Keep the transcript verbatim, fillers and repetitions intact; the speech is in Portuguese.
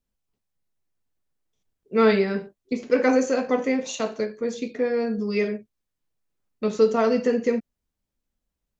Não, é. Isso por acaso essa parte é chata, depois fica a doer. Uma pessoa está ali tanto tempo.